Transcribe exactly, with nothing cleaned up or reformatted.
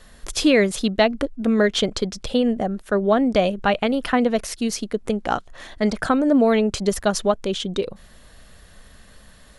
With tears, he begged the merchant to detain them for one day by any kind of excuse he could think of, and to come in the morning to discuss what they should do.